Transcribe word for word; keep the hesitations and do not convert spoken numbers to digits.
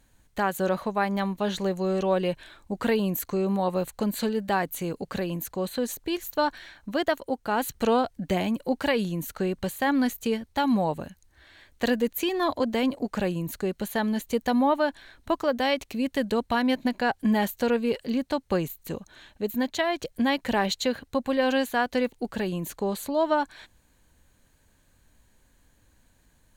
Та з урахуванням важливої ролі української мови в консолідації українського суспільства видав указ про День української писемності та мови. Традиційно у День української писемності та мови покладають квіти до пам'ятника Несторові Літописцю, відзначають найкращих популяризаторів українського слова,